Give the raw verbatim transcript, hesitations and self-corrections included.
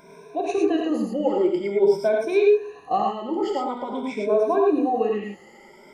В общем-то, это сборник его статей, ну, вышла она под общим названием «Новая религия».